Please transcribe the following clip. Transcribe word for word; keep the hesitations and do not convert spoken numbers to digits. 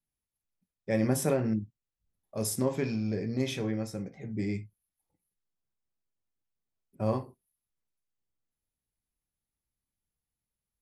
يعني مثلا اصناف ال- النشوي مثلا بتحبي ايه؟ اه.